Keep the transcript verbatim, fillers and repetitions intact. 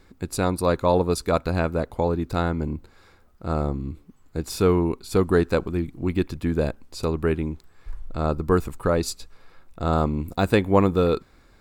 it sounds like all of us got to have that quality time, and um, it's so so great that we we get to do that, celebrating uh, the birth of Christ. Um, I think one of the